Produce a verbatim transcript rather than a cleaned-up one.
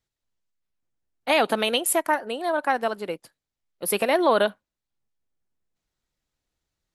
É, eu também nem sei a cara, nem lembro a cara dela direito. Eu sei que ela é loura.